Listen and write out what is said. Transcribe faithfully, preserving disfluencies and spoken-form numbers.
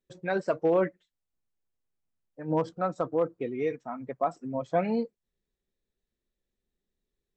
emotional support, emotional support के लिए इंसान के पास इमोशन